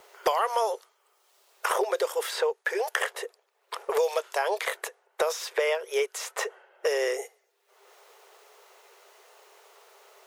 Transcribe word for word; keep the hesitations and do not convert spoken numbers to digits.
Ein paar Mal kommt man doch auf so Punkte, wo man denkt, das wäre jetzt äh,